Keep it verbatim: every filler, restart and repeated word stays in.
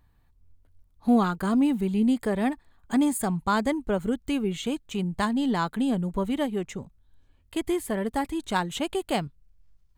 હું આગામી વિલીનીકરણ અને સંપાદન પ્રવૃત્તિ વિશે ચિંતાની લાગણી અનુભવી રહ્યો છું કે તે સરળતાથી ચાલશે કે કેમ.